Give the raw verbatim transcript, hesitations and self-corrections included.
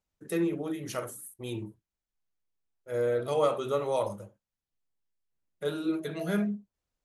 التاني يقول لي مش عارف مين، آه اللي هو بيضان ورا ده. المهم